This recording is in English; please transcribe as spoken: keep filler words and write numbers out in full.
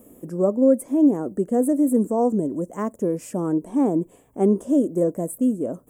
The drug lord's hangout because of his involvement with actors Sean Penn and Kate Del Castillo.